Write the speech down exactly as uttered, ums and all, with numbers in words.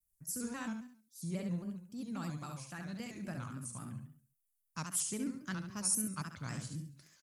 Zuhören, hier nun die neuen Bausteine der Übernahmeformel. Abstimmen, anpassen, abgleichen.